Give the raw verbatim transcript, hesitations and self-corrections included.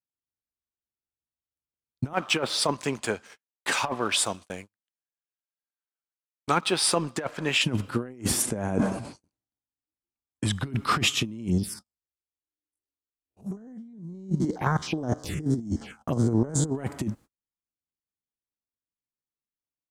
Not just something to cover something. Not just some definition of grace that is good Christianese. Where do you need the actual activity of the resurrected